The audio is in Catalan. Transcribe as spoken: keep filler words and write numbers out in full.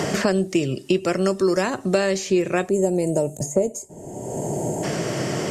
Gentil, i per no plorar va eixir ràpidament del passeig